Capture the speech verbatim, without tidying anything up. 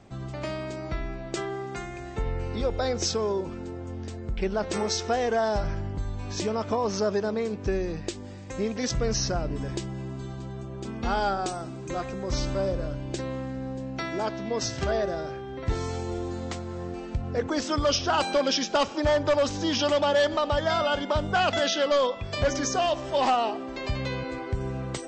Io penso che l'atmosfera sia una cosa veramente indispensabile. Ah, l'atmosfera, l'atmosfera. E qui sullo shuttle ci sta finendo l'ossigeno, Maremma Maiala, rimandatecelo, e si soffoca.